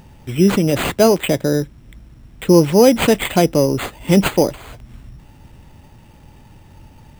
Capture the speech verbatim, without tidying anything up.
using a spell checker to avoid such typos henceforth.